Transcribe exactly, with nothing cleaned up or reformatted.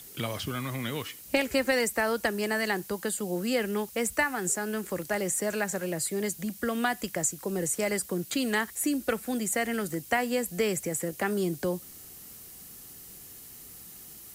La basura no es un negocio. El jefe de Estado también adelantó que su gobierno está avanzando en fortalecer las relaciones diplomáticas y comerciales con China sin profundizar en los detalles de este acercamiento.